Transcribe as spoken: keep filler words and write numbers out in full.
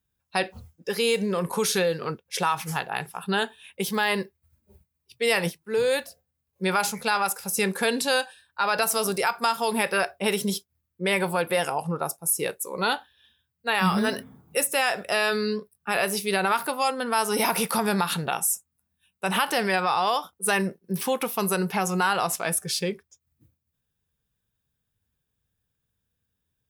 halt reden und kuscheln und schlafen halt einfach, ne? Ich meine, ich bin ja nicht blöd. Mir war schon klar, was passieren könnte. Aber das war so die Abmachung. Hätte, hätte ich nicht mehr gewollt, wäre auch nur das passiert, so, ne? Naja, mhm. und dann ist der, ähm, halt, als ich wieder wach geworden bin, war so, ja, okay, komm, wir machen das. Dann hat er mir aber auch sein, ein Foto von seinem Personalausweis geschickt.